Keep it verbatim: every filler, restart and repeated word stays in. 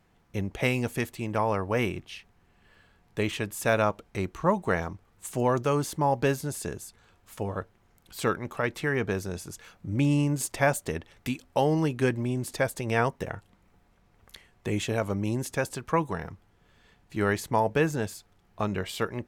in paying a fifteen dollars wage, they should set up a program for those small businesses, for certain criteria businesses, means tested, the only good means testing out there. They should have a means tested program. If you're a small business under certain